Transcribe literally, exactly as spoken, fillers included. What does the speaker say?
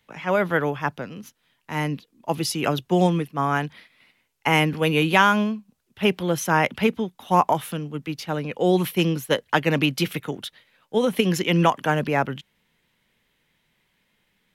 however it all happens. And obviously I was born with mine. And when you're young, people are say, people quite often would be telling you all the things that are going to be difficult, all the things that you're not going to be able to do.